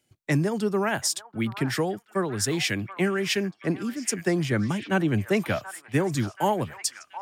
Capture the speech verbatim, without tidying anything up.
And they'll do the rest. Weed control, fertilization, aeration, and even some things you might not even think of. They'll do all of it.